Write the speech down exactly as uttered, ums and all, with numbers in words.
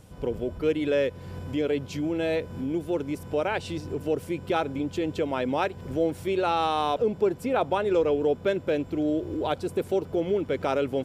Provocările din regiune nu vor dispărea și vor fi chiar din ce în ce mai mari. Vom fi la împărțirea banilor europeni pentru acest efort comun pe care îl vom